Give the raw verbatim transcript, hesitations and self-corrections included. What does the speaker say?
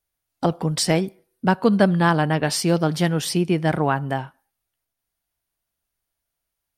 El Consell va condemnar la negació del genocidi de Ruanda.